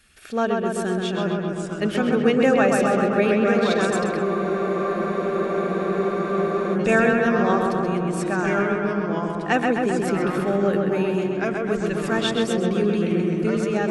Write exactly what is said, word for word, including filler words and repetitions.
flooded with sunshine, and from the window I saw the great white Shasta bearing them loftily in the sky. Everything seemed full and radiant with the freshness and beauty and enthusiasm